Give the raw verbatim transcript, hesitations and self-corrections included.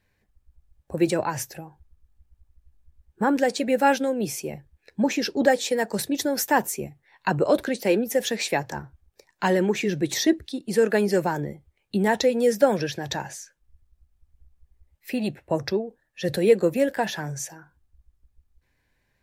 powiedział Astro. Mam dla ciebie ważną misję. Musisz udać się na kosmiczną stację, aby odkryć tajemnicę wszechświata. Ale musisz być szybki i zorganizowany, inaczej nie zdążysz na czas. Filip poczuł, że to jego wielka szansa.